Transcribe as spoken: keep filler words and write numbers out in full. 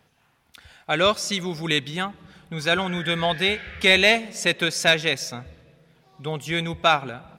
Alors, si vous voulez bien, nous allons nous demander quelle est cette sagesse dont Dieu nous parle